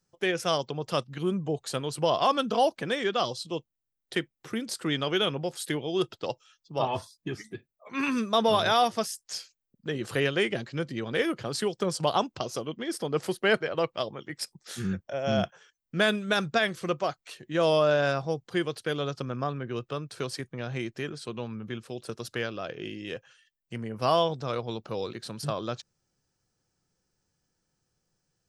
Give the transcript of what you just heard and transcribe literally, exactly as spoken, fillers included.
det är så här att de har tagit grundboxen och så bara, ja ah, men draken är ju där, så då typ printscreenar vi den och bara förstorar upp då. Så bara, ja, just det. Man bara, ja, ja fast det är ju fria ligan, kunde inte Johan Egerkrans gjort den som var anpassad åtminstone för spelledarskärmen liksom. Mm. Mm. Uh, men, men bang for the buck. Jag uh, har provat spela detta med Malmögruppen, två sittningar hittills, så de vill fortsätta spela i, i min värld där jag håller på liksom så här,